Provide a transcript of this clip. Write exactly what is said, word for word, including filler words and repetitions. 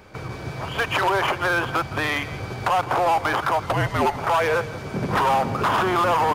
The situation is that the platform is completely on fire from sea level